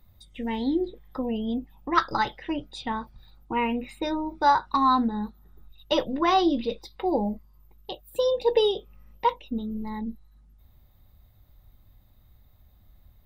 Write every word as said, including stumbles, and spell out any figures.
strange green rat-like creature wearing silver armour. It waved its paw. It seemed to be beckoning them.